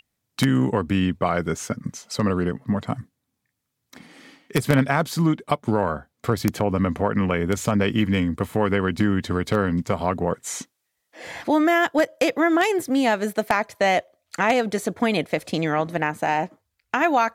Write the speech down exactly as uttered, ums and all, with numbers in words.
do or be by this sentence. So I'm going to read it one more time. It's been an absolute uproar, Percy told them importantly this Sunday evening before they were due to return to Hogwarts. Well, Matt, what it reminds me of is the fact that I have disappointed fifteen-year-old Vanessa. I walk